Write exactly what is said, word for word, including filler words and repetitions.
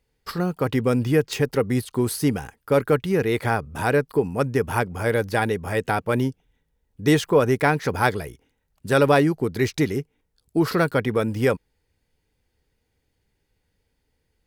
उष्णकटिबन्धीय क्षेत्रबिचको सीमा कर्कटीय रेखा भारतको मध्य भाग भएर जाने भए तापनि देशको अधिकांश भागलाई जलवायुको दृष्टिले उष्णकटिबन्धीय